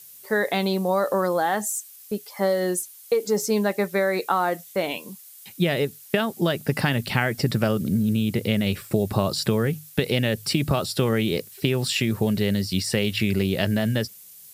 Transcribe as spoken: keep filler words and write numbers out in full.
her any more or less, because it just seemed like a very odd thing. Yeah, it felt like the kind of character development you need in a four-part story. But in a two-part story, it feels shoehorned in, as you say, Julie. And then there's